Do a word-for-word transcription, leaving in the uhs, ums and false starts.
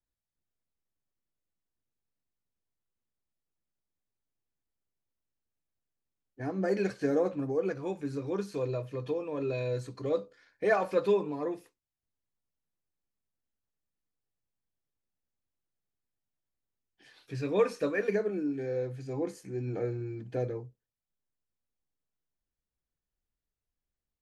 يا عم ايه الاختيارات؟ ما انا بقول لك اهو، فيثاغورس ولا افلاطون ولا سقراط؟ هي افلاطون معروف. فيثاغورس؟ طب ايه اللي جاب ال- فيثاغورس لل- البتاع ده؟